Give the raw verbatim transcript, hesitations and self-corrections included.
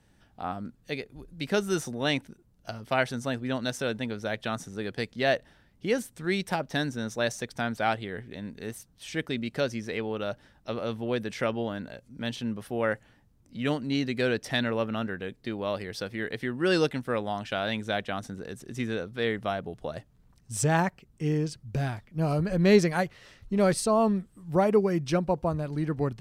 Um, because of this length, uh, Firesense length, we don't necessarily think of Zach Johnson as a good pick yet. He has three top tens in his last six times out here, and it's strictly because he's able to uh, avoid the trouble. And uh, mentioned before, you don't need to go to ten or eleven under to do well here. So if you're if you're really looking for a long shot, I think Zach Johnson it's, it's he's a very viable play. Zach is back. No, amazing. I, you know, I saw him right away jump up on that leaderboard at